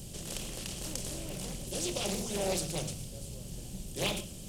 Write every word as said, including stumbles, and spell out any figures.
That's about who we are as a country. Yeah.